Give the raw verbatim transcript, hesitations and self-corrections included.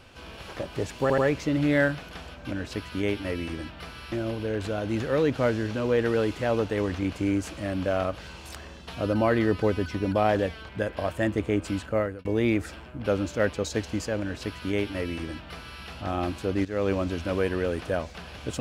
Got disc brakes in here, one sixty-eight maybe even. You know, there's uh, these early cars, there's no way to really tell that they were G Ts, and uh, uh, the Marti report that you can buy that, that authenticates these cars, I believe, doesn't start till sixty-seven or sixty-eight maybe even. Um, so these early ones, there's no way to really tell.